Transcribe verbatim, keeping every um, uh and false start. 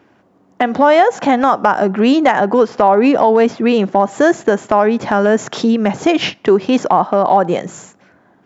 Employers cannot but agree that a good story always reinforces the storyteller's key message to his or her audience.